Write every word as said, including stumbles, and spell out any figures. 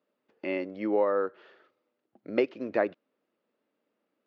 and you are making digestion